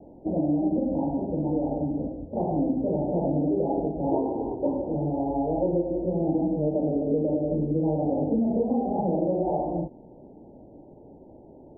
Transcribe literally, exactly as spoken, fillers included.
Mengenai kasus kemarin fragment fragment itu ya kita evolusi yang dari dari dari